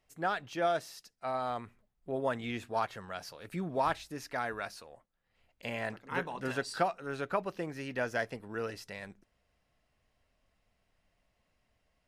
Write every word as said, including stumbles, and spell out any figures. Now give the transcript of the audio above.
it's not just, um, well, one, you just watch him wrestle. If you watch this guy wrestle, and th- there's test. a cu- there's a couple things that he does that I think really stand.